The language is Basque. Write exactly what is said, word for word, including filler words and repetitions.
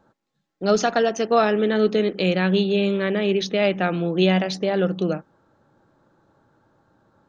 Gauzak aldatzeko ahalmena duten eragileengana iristea eta mugiaraztea lortu da.